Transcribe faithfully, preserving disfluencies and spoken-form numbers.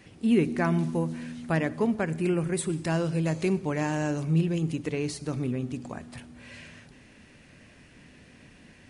y de campo para compartir los resultados de la temporada dos mil veintitrés dos mil veinticuatro.